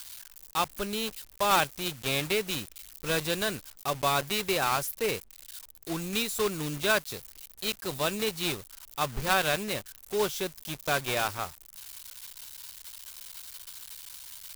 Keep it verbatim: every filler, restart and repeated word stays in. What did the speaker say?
अपनी भारती गैंडें दी प्रजनन अबादी दे आस्तै उन्नी सौ नुंजा च इक वन्यजीव अभयारण्य घोशत कीता गेआ हा।